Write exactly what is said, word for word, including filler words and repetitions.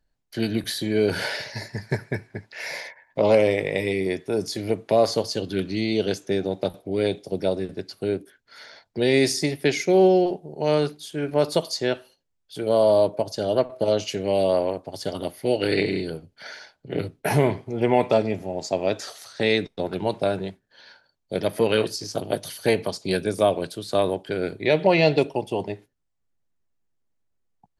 Plus luxueux. Ouais et te tu veux pas sortir du lit, rester dans ta couette, regarder des trucs. Mais s'il fait chaud, ouais, tu vas sortir. Tu vas partir à la plage, tu vas partir à la forêt, heu heu, les montagnes vont ça va être frais dans les montagnes. Heu, la forêt aussi, ça va être frais parce qu'il y a des arbres et tout ça, donc heu, il y a moyen de contourner.